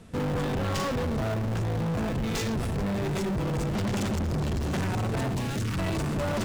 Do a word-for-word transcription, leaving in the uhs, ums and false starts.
Now that my face